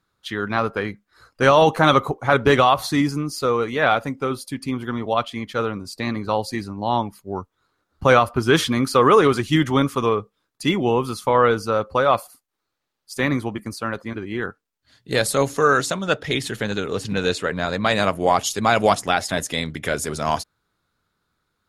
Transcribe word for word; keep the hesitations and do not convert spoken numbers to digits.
year. Now that they they all kind of had a big off season, so yeah, I think those two teams are going to be watching each other in the standings all season long for playoff positioning. So really, it was a huge win for the T-Wolves as far as uh, playoff standings will be concerned at the end of the year. Yeah, so for some of the Pacer fans that are listening to this right now, they might not have watched. They might have watched last night's game because it was an awesome.